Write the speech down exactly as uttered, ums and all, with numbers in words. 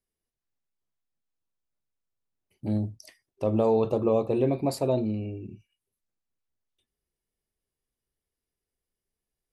مم. طب لو طب لو اكلمك مثلا،